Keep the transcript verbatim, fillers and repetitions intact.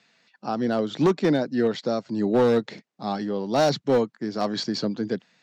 I mean, I was looking at your stuff and your work. Uh, your last book is obviously something that